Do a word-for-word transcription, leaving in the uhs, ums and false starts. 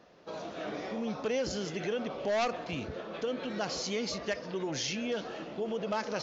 com empresas de grande porte, tanto na ciência e tecnologia, como de máquinas